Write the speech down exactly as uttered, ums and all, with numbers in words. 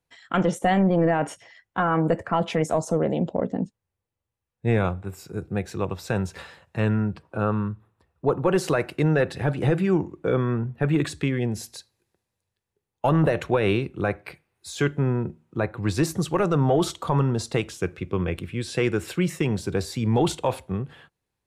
understanding that um, that culture is also really important. Yeah, that's, it makes a lot of sense. And um, what what is like in that? Have you have you um, have you experienced on that way like certain like resistance? What are the most common mistakes that people make? If you say the three things that I see most often,